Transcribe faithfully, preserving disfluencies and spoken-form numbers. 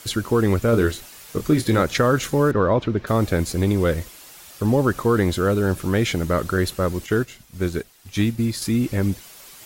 this recording with others, but please do not charge for it or alter the contents in any way. For more recordings or other information about Grace Bible Church, visit G B C M D.